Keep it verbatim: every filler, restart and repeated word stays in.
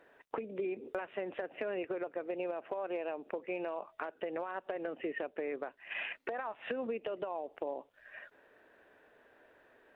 Quindi la sensazione di quello che veniva fuori era un pochino attenuata e non si sapeva. Però subito dopo,